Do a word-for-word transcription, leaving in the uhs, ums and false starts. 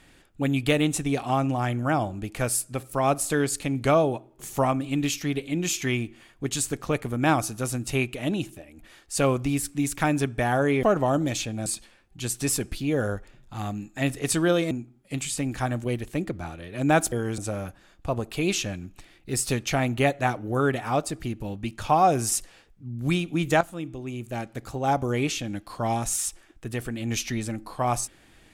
when you get into the online realm, because the fraudsters can go from industry to industry with just the click of a mouse. It doesn't take anything. So these these kinds of barriers, part of our mission is just disappear. Um, and it's, it's a really interesting kind of way to think about it. And that's there's a publication is to try and get that word out to people, because we we definitely believe that the collaboration across the different industries and across